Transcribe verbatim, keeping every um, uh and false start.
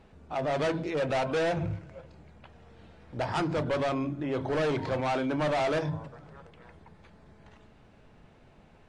adag ee dhaadheer dhaxanta badan iyo kulaylka maalinimada leh